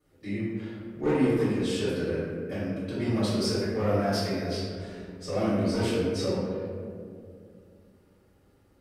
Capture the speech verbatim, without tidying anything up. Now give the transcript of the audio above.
Do you, where do you think it's shifted it? And to be more specific, what I'm asking is, so I'm a musician, so